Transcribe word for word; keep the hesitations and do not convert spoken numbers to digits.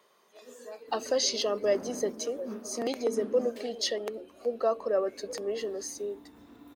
Afashe ijambo yagize ati “Sinigeze mbona ubwicanyi nk'ubwakorewe Abatutsi muri Jenoside.